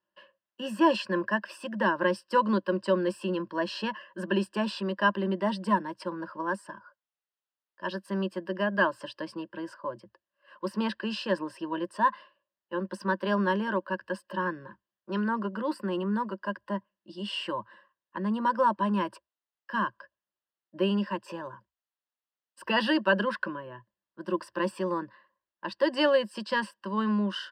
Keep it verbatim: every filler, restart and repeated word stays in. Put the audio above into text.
Изящным, как всегда, в расстегнутом темно-синем плаще с блестящими каплями дождя на темных волосах. Кажется, Митя догадался, что с ней происходит. Усмешка исчезла с его лица, и он посмотрел на Леру как-то странно, немного грустно и немного как-то еще. Она не могла понять, как, да и не хотела. «Скажи, подружка моя», — вдруг спросил он, «а что делает сейчас твой муж